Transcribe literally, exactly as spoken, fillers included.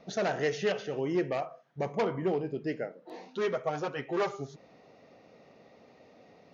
Pour ça, la recherche, bah, bah, pour le bilan, on est au T K. Par exemple, Écola Foufou.